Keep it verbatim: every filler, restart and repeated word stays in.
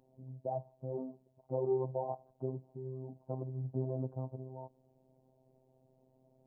Back page, go to a box, go to somebody who's been in the company long.